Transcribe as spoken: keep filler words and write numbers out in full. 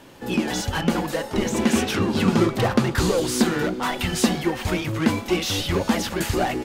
Ears, I know that this is true. You look at me closer, I can see your favorite dish. Your eyes reflect